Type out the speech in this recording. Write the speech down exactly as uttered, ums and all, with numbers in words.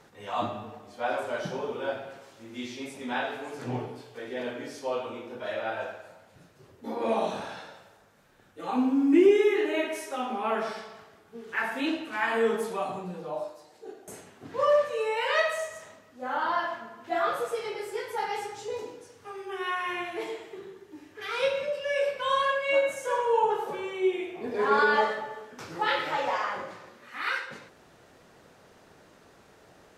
Ja, es war doch auch schon, oder? Wie die schönste Mädel von uns hat, bei der Quizwahl, wo ich dabei war. Boah! Ja, mir letzter Marsch! Ein Februar zweihundertacht. Und jetzt? Ja, wie haben Sie sich denn bis jetzt so besser geschminkt? Oh nein! Eigentlich gar nicht so viel! Ja, kein Kajal.